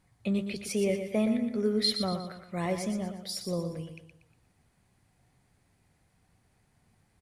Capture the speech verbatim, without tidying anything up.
and you could see a thin blue smoke rising up slowly.